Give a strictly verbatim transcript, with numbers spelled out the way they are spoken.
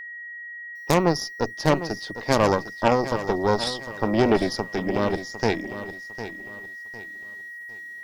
Thomas attempted to catalog all of the Welsh communities of the United States.